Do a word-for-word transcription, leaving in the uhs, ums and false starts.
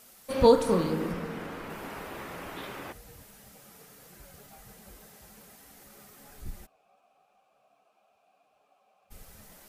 portfolio.